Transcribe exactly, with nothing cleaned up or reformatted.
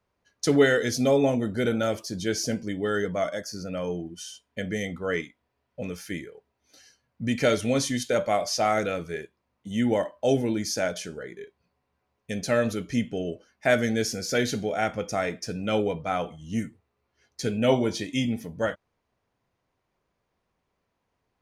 to where it's no longer good enough to just simply worry about X's and O's and being great on the field. Because once you step outside of it, you are overly saturated in terms of people having this insatiable appetite to know about you, to know what you're eating for breakfast.